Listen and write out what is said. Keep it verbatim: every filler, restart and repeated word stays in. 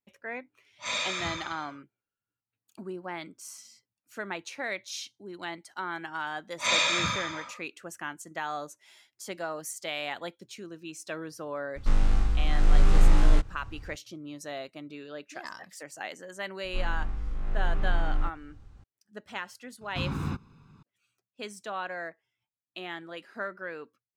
eighth grade. And then um, we went, for my church, we went on uh, this like Lutheran retreat to Wisconsin Dells to go stay at like the Chula Vista Resort and like listen to like poppy Christian music and do like trust yeah. exercises. And we, uh, the, the, um, the pastor's wife, his daughter, and like her group